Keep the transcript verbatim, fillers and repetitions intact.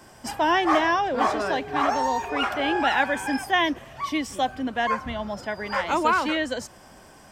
She's fine now. It was just like kind of a little freak thing, but ever since then, she's slept in the bed with me almost every night. Oh, so wow. She is a